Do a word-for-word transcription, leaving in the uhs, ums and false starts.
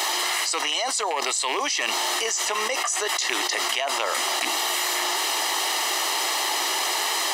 So the answer or the solution is to mix the two together.